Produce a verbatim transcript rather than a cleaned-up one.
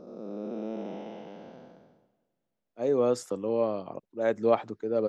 ايوه يا اسطى، اللي هو على طول قاعد لوحده كده،